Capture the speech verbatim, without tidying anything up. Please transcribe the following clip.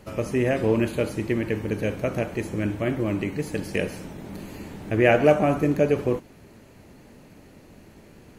पास है भुवनेश्वर सिटी में टेम्परेचर था thirty seven point one degree Celsius. अभी अगला पाँच दिन का जो फोटो